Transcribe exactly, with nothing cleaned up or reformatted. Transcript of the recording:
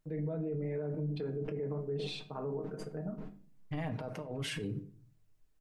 দেখবা যে মেয়েরা কিন্তু ছেলেদের থেকে এখন বেশ ভালো বলতেছে, তাই না? হ্যাঁ, তা তো অবশ্যই।